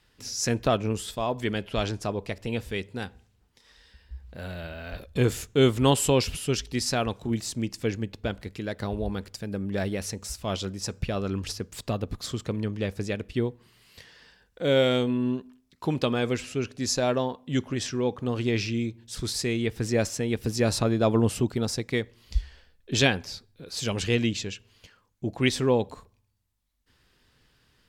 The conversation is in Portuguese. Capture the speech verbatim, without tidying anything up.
Sentados no sofá, obviamente toda a gente sabe o que é que tem feito, não é? Uh, houve, houve não só as pessoas que disseram que o Will Smith fez muito bem porque aquilo é que é um homem que defende a mulher e é assim que se faz. Ele disse a piada, ele merecia votada porque se fosse que a minha mulher fazia era pior. Um, como também houve as pessoas que disseram e o Chris Rock não reagia, se fosse ia fazer assim, ia fazer assado e dava-lhe um suco e não sei o quê. Gente, sejamos realistas, o Chris Rock